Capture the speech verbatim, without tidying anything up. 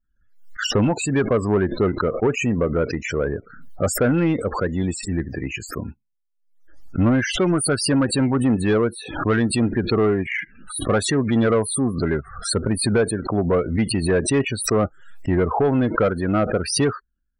что мог себе позволить только очень богатый человек. Остальные обходились электричеством. «Ну и что мы со всем этим будем делать, Валентин Петрович?» — спросил генерал Суздалев, сопредседатель клуба «Витязи Отечества» и верховный координатор всех